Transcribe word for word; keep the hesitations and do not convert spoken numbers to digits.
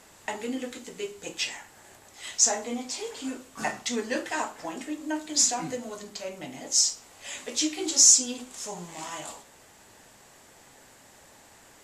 I'm going to look at the big picture. So I'm going to take you to a lookout point. We're not going to stop there more than ten minutes, but you can just see for miles.